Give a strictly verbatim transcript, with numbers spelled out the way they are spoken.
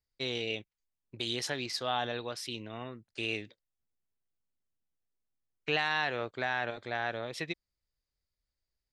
eh, belleza visual, algo así, ¿no? Que, claro, claro, claro. Ese